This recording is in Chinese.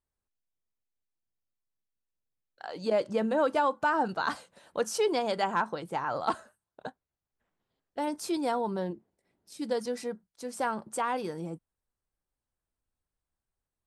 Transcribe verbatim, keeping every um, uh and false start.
呃，也也没有要办吧。我去年也带他回家了，但是去年我们去的就是就像家里的那些。